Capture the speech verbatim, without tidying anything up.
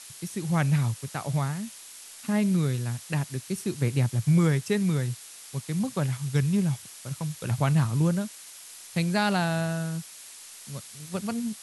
cái sự hoàn hảo của tạo hóa. Hai người là đạt được cái sự vẻ đẹp là mười trên mười, một cái mức gọi là gần như là không gọi là hoàn hảo luôn á. Thành ra là vẫn vẫn